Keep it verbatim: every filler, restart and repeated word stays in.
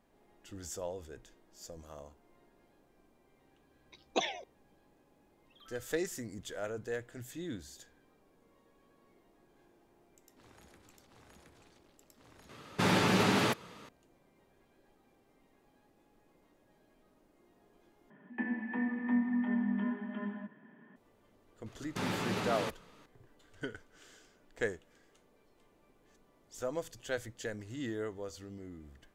to resolve it somehow. They're facing each other, they're confused. Completely freaked out. Okay. Some of the traffic jam here was removed.